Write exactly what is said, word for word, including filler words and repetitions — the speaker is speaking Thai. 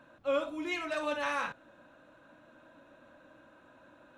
เออกูรีบเร็วๆนะ